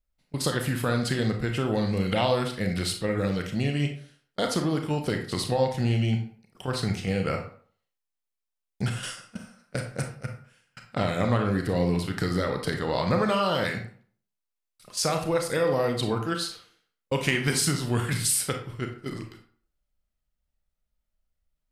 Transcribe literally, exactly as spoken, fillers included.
Looks like a few friends here in the picture won a million dollars and just spread it around their community. That's a really cool thing. It's a small community, of course, in Canada. All right, I'm not going to read through all those because that would take a while. Number nine, Southwest Airlines workers. Okay, this is where it's so